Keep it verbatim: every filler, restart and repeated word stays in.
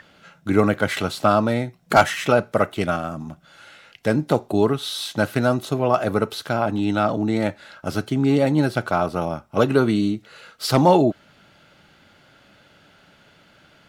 Kdo nekašle s námi, kašle proti nám. Tento kurz nefinancovala Evropská ani jiná unie a zatím jej ani nezakázala. Ale kdo ví, samou